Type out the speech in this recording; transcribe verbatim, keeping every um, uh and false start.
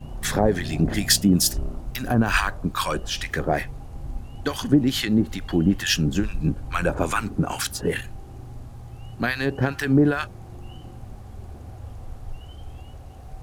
Freiwilligenkriegsdienst in einer Hakenkreuzstickerei. Doch will ich hier nicht die politischen Sünden meiner Verwandten aufzählen. Meine Tante Miller